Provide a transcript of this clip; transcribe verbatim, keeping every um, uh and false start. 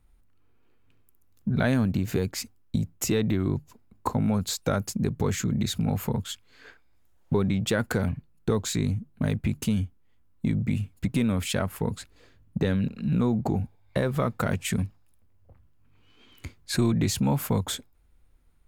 Lion dey vex, e tear the rope comot start dey pursue the small fox. But the jackal talk say, my pikin, you be pikin of sharp fox. Dem no go ever catch you. So the small fox